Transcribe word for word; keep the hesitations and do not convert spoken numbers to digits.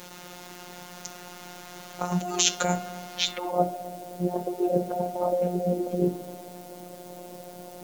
Бабушка, что?